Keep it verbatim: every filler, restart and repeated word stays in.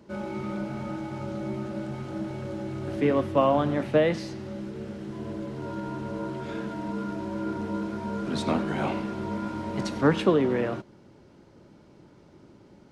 Feel a fall on your face? But it's not real. It's virtually real.